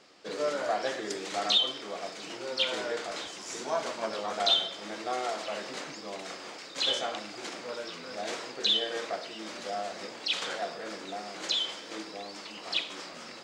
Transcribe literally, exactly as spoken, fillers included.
avec la rencontre de Ouagadougou, c'est moi qui prends le mandat. Maintenant, par exemple, ils ont fait ça en groupe. Il y a une première partie qui va et après maintenant, ils vont tout partir.